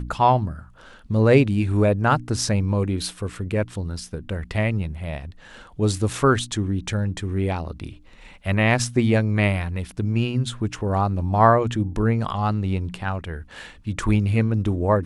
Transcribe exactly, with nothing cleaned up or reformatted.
calmer. Milady, who had not the same motives for forgetfulness that D'Artagnan had, was the first to return to reality, and asked the young man if the means which were on the morrow to bring on the encounter between him and De Wardes